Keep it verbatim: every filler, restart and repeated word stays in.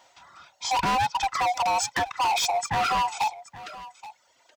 He added the company's operations are healthy.